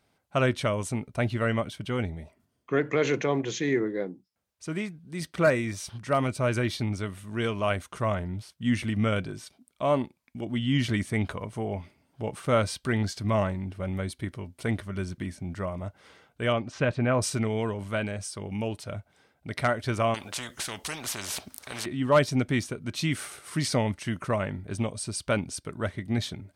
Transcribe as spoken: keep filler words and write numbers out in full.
Hello, Charles, and thank you very much for joining me. Great pleasure, Tom, to see you again. So these, these plays, dramatisations of real-life crimes, usually murders, aren't what we usually think of, or what first springs to mind when most people think of Elizabethan drama. They aren't set in Elsinore or Venice or Malta. And the characters aren't dukes or princes. And you write in the piece that the chief frisson of true crime is not suspense but recognition.